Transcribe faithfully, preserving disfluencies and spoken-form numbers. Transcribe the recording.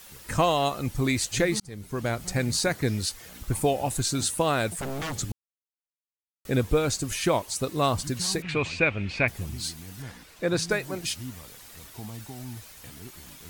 car and police chased him for about ten seconds before officers fired from multiple in a burst of shots that lasted six or seven seconds. In a statement